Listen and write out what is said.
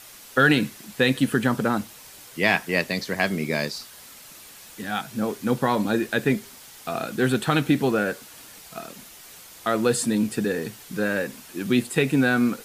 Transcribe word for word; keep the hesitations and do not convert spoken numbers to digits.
Ernie, thank you for jumping on. Yeah, yeah. Thanks for having me, guys. Yeah, no, no problem. I, I think uh, there's a ton of people that uh, are listening today that we've taken them